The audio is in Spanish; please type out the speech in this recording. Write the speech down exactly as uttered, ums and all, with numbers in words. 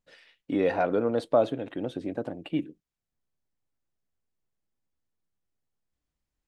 y dejarlo en un espacio en el que uno se sienta tranquilo.